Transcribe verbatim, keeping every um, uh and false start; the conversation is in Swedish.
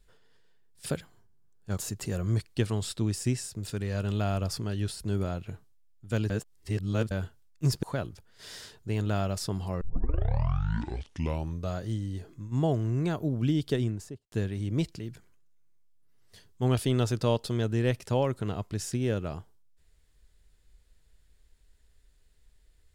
För jag citerar mycket från stoicism, för det är en lära som är just nu är väldigt till inspirerad själv. Det är en lära som har landat i många olika insikter i mitt liv. Många fina citat som jag direkt har kunnat applicera